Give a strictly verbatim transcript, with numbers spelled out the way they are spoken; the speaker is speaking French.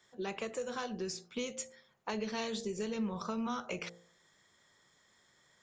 La cathédrale de Split agrège des éléments romains et chrétiens.